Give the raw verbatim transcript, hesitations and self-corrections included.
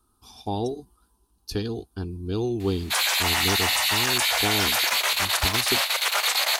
Hull, tail and middle wings are made of hard bond composite.